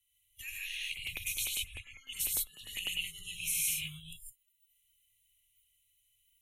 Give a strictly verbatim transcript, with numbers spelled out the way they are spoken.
le sue divisioni.